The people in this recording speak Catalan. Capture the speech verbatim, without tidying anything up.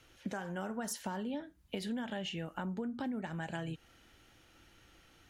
del Nord Westfàlia és una regió amb un panorama religiós